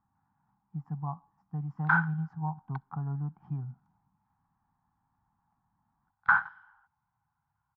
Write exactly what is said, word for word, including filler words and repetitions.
It's about thirty-seven minutes walk to Kelulut Hill.